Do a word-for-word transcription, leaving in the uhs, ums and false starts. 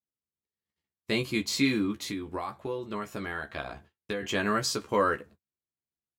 Thank you, too, to Rockwell North America. Their generous support